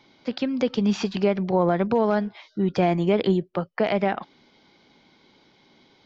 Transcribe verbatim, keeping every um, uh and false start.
Ким да кини сиригэр буолары буолан, үүтээнигэр ыйыппакка эрэ охсуһан